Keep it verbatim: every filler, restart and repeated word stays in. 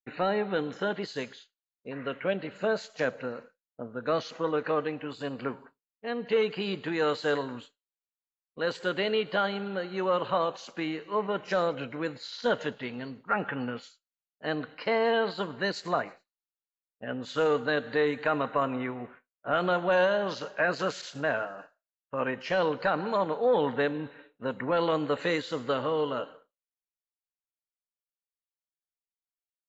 five and thirty-six in the twenty-first chapter of the Gospel according to Saint Luke. And take heed to yourselves, lest at any time your hearts be overcharged with surfeiting and drunkenness and cares of this life, and so that day come upon you unawares as a snare, for it shall come on all them that dwell on the face of the whole earth.